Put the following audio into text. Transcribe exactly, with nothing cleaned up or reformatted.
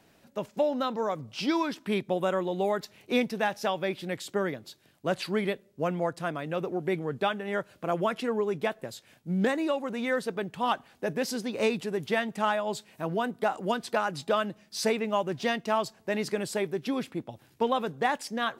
the full number of Jewish people that are the Lord's into that salvation experience. Let's read it one more time. I know that we're being redundant here, but I want you to really get this. Many over the years have been taught that this is the age of the Gentiles, and once God's done saving all the Gentiles, then he's going to save the Jewish people. Beloved, that's not